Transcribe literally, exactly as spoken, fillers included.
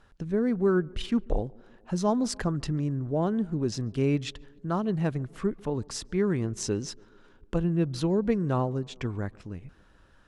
The very word pupil has almost come to mean one who is engaged not in having fruitful experiences, but in absorbing knowledge directly.